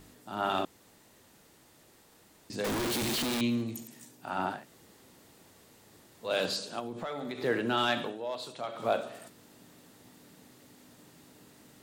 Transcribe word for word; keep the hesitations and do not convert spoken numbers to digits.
Um, he's a Richie King. Uh, blessed. Uh, we probably won't get there tonight, but we'll also talk about